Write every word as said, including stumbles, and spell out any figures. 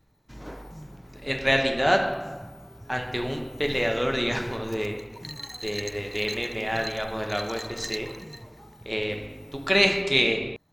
En realidad, ante un peleador, digamos, de, de, de, de M M A, digamos, de la U F C, eh, ¿tú crees que